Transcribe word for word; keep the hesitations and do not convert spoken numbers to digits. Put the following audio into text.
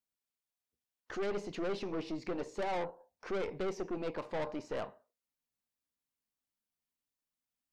create a situation where she's going to sell, create, basically make a faulty sale.